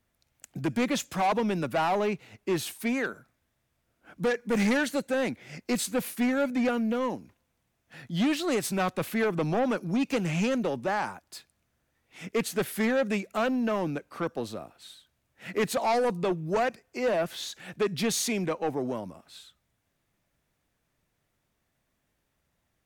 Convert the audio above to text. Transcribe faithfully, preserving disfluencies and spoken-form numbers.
The biggest problem in the valley is fear. But, but here's the thing. It's the fear of the unknown. Usually it's not the fear of the moment. We can handle that. It's the fear of the unknown that cripples us. It's all of the what ifs that just seem to overwhelm us.